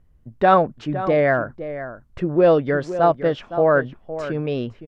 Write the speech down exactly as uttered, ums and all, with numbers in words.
Don't you Don't dare, you dare to will your to selfish, selfish horde to me.